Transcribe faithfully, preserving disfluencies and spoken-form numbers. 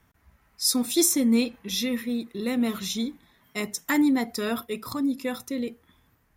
Son fils aîné, Jerry Lémergie, est animateur et chroniqueur télé.